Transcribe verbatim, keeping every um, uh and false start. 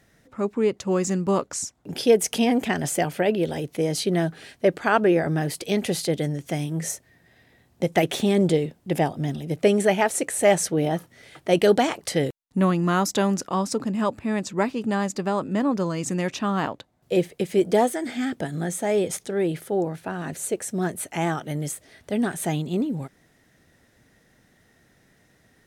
Appropriate toys and books. Kids can kind of self-regulate this. You know, they probably are most interested in the things that they can do developmentally. The things they have success with, they go back to. Knowing milestones also can help parents recognize developmental delays in their child. If if it doesn't happen, let's say it's three, four, five, six months out and it's, they're not saying any word.